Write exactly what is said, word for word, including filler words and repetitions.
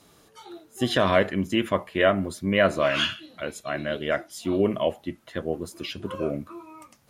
Sicherheit im Seeverkehr muss mehr sein als eine Reaktion auf die terroristische Bedrohung.